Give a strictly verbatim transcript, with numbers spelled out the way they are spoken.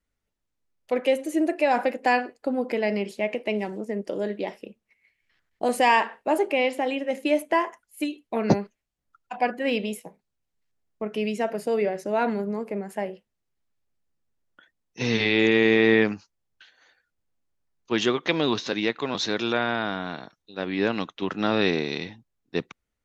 Porque esto siento que va a afectar como que la energía que tengamos en todo el viaje. O sea, ¿vas a querer salir de fiesta, sí o no? Aparte de Ibiza, porque Ibiza, pues obvio, a eso vamos, ¿no? ¿Qué más hay? Eh, pues yo creo que me gustaría conocer la, la vida nocturna de, de